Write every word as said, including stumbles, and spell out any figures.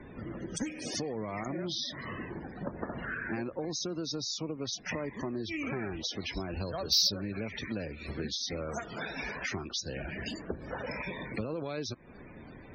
forearms, and also there's a sort of a stripe on his pants which might help us in the left leg of his uh, trunks there. But otherwise,